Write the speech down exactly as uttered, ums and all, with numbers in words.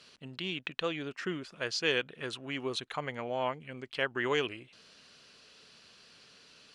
"Indeed, to tell you the truth," I said, as we was a-coming along in the cabrioily.